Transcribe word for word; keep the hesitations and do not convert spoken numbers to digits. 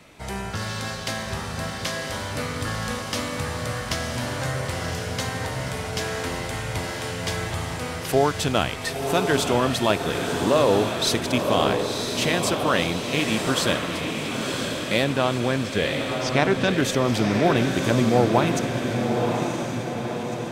For tonight, thunderstorms likely, low sixty-five, chance of rain eighty percent. And on Wednesday, scattered thunderstorms in the morning becoming more widespread.